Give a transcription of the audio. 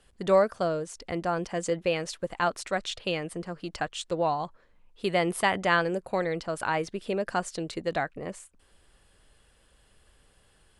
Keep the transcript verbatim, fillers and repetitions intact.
The door closed, and Dantes advanced with outstretched hands until he touched the wall. He then sat down in the corner until his eyes became accustomed to the darkness.